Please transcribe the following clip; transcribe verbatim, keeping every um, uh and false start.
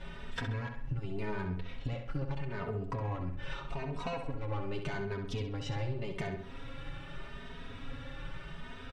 คณะหน่วยงานและเพื่อพัฒนาองค์กรพร้อมข้อควรระวังในการนำเกณฑ์มาใช้ในการ